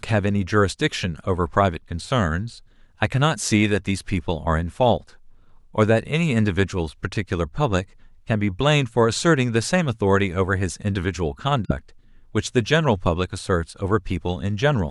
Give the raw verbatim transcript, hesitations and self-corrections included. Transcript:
have any jurisdiction over private concerns, I cannot see that these people are in fault, or that any individual's particular public can be blamed for asserting the same authority over his individual conduct, which the general public asserts over people in general.